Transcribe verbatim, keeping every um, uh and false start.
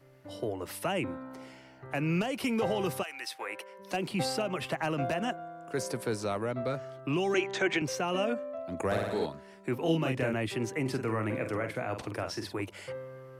Hall of Fame. And making the Hall of Fame this week, thank you so much to Alan Bennett, Christopher Zaremba, Laurie Turgeon-Salo, and Greg Bourne, who've all made donations into the running of the Retro Hour podcast this week.